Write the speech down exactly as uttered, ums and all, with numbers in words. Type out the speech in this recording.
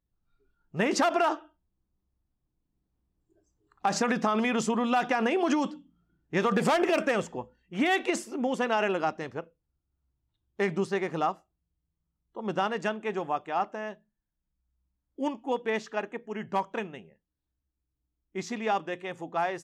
نہیں چھپ رہا. اشرف تھانوی رسول اللہ کیا نہیں موجود؟ یہ تو ڈیفینڈ کرتے ہیں اس کو. یہ کس منہ سے نعرے لگاتے ہیں پھر ایک دوسرے کے خلاف؟ تو میدان جنگ کے جو واقعات ہیں ان کو پیش کر کے پوری ڈاکٹرن نہیں ہے. اسی لیے آپ دیکھیں فقہائے